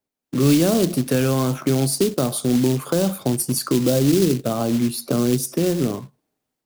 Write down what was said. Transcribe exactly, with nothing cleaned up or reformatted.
Goya était alors influencé par son beau-frère Francisco Bayeu et par Agustín Esteve.